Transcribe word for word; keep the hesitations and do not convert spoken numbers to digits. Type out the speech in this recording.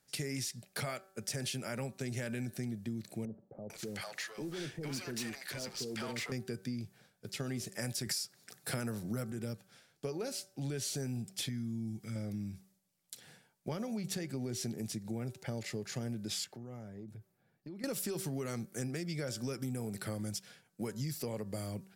case caught attention. I don't think had anything to do with Gwyneth Paltrow. Paltrow. It was entertaining, it was entertaining because it was Paltrow, Paltrow. But I think that the attorney's antics kind of revved it up. But let's listen to, um, why don't we take a listen into Gwyneth Paltrow trying to describe, you'll get a feel for what I'm, and maybe you guys let me know in the comments what you thought about